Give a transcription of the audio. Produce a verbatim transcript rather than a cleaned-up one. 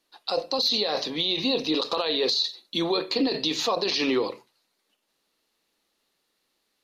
Aṭas i yeɛteb Yidir di leqraya-s iwakken ad d-iffeɣ d ajenyur.